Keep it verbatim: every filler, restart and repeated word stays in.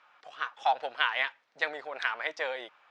ของผมหายอ่ะยังมีคนหามาให้เจออีก